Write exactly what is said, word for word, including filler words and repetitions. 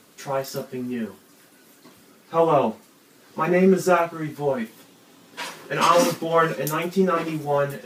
try something new. Hello, my name is Zachary Voigt, and I was born in nineteen ninety-one